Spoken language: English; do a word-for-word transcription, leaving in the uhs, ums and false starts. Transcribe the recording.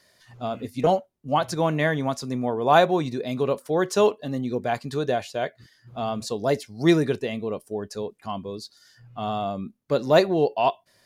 Um, if you don't want to go in there and you want something more reliable, you do angled up forward tilt, and then you go back into a dash tack. Um, so light's really good at the angled up forward tilt combos. Um, but light will